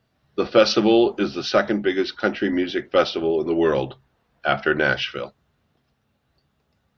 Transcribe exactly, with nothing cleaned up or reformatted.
The festival is the second biggest country music festival in the world, after Nashville.